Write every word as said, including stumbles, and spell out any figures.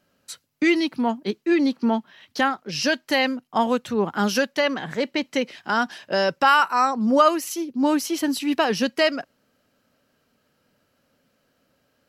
uniquement et uniquement qu'un « je t'aime » en retour, un « je t'aime » répété, hein, euh, pas un « moi aussi », moi aussi ça ne suffit pas, « je t'aime »